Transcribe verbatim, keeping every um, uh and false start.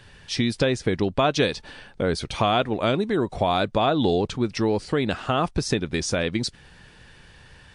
Tuesday's federal budget. Those retired will only be required by law to withdraw three point five percent of their savings